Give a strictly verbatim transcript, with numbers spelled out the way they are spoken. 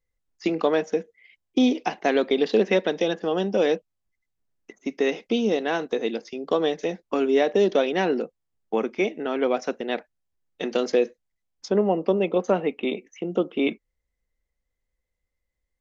cinco meses. Y hasta lo que yo les había planteado en ese momento es, si te despiden antes de los cinco meses, olvídate de tu aguinaldo, porque no lo vas a tener. Entonces, son un montón de cosas de que siento que